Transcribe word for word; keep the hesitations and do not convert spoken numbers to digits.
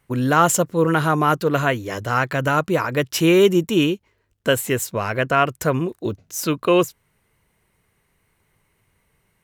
उल्लासपूर्णः मातुलः यदा कदापि आगच्छेदिति तस्य स्वागतार्थम् उत्सुकोऽस्मि।